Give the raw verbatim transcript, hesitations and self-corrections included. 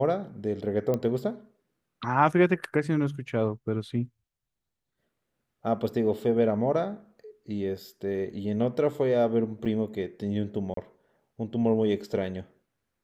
Mora del reggaetón, ¿te gusta? Ah, fíjate que casi no he escuchado, pero sí. Ah, pues te digo, fue a ver a Mora y este, y en otra fue a ver un primo que tenía un tumor, un tumor muy extraño.